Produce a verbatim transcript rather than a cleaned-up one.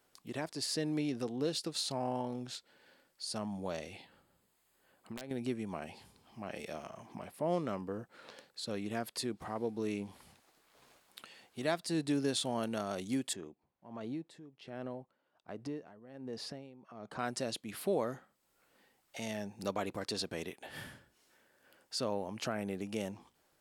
You'd have to send me the list of songs some way. I'm not going to give you my my uh, my phone number, so you'd have to probably you'd have to do this on uh, YouTube. On my YouTube channel, I did I ran this same uh, contest before, and nobody participated. So I'm trying it again.